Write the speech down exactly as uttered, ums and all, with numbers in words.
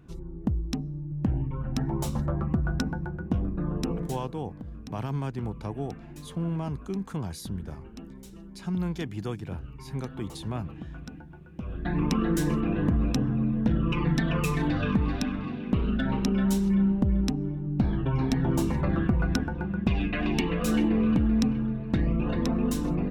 보아도 말 한마디 못하고 속만 끙끙 앓습니다. 참는 게 미덕이라 생각도 있지만